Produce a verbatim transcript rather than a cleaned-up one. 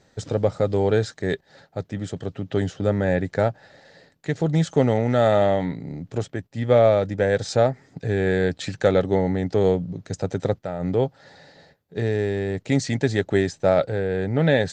los trabajadores che attivi soprattutto in Sud America, che forniscono una mm, prospettiva diversa eh, circa l'argomento che state trattando, eh, che in sintesi è questa. Eh, non è